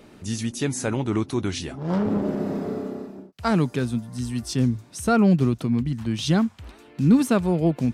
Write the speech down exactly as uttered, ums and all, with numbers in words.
dix-huitième Salon de l'Auto de Gien. À l'occasion du dix-huitième Salon de l'Automobile de Gien, nous avons rencontré